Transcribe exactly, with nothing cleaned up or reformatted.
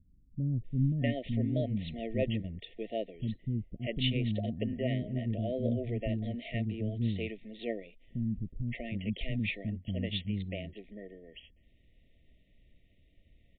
Now for months my regiment, with others, had chased up and down and all over that unhappy old state of Missouri, trying to capture and punish these bands of murderers.